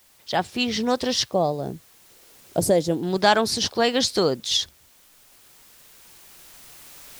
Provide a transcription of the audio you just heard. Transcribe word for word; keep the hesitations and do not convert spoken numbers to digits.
Já fiz noutra escola. Ou seja, mudaram-se os colegas todos.